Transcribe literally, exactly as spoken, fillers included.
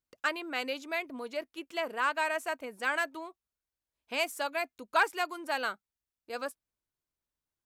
आनी मॅनेजमँट म्हजेर कितले रागार आसात हें जाणा तूं? हें सगळें तुकाच लागून जालां. वेवस्